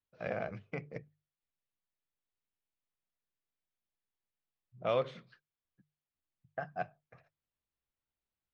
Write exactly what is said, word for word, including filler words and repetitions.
يعني. اهو.